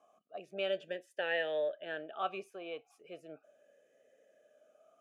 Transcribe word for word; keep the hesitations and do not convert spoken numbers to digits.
his management style, and obviously it's his